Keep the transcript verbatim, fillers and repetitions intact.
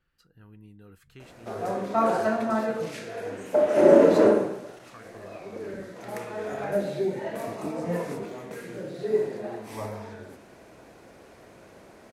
And we need notification.